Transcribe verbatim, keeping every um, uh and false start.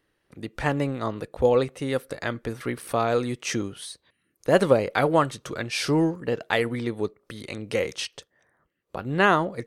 depending on the quality of the M P three file you choose. That way I wanted to ensure that I really would be engaged. But now it